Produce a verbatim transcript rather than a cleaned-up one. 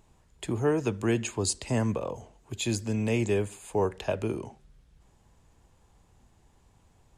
To her the bridge was tambo, which is the native for taboo.